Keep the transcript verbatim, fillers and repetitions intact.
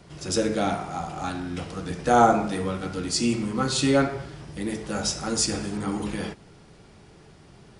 se acerca a, a los protestantes o al catolicismo y más, llegan en estas ansias de una búsqueda